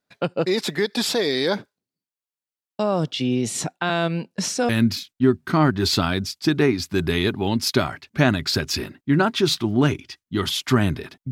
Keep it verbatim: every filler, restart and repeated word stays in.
It's good to see you. Oh, geez. Um, so... And your car decides today's the day it won't start. Panic sets in. You're not just late, you're stranded.